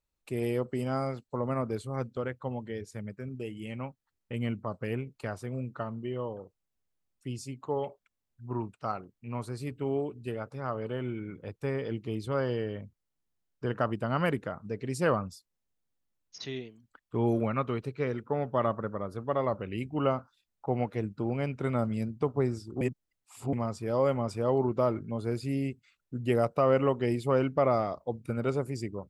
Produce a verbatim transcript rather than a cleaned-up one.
¿Qué opinas, por lo menos, de esos actores como que se meten de lleno en el papel, que hacen un cambio físico brutal? No sé si tú llegaste a ver el, este, el que hizo de, del Capitán América, de Chris Evans. Sí, Tú, bueno, tuviste que él como para prepararse para la película, como que él tuvo un entrenamiento pues uy, fu- demasiado, demasiado brutal. No sé si llegaste a ver lo que hizo él para obtener ese físico.